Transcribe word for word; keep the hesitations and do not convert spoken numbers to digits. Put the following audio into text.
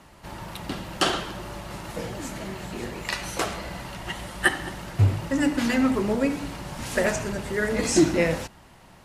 Fast and Furious. Isn't that the name of a movie? Fast and the Furious? Yeah.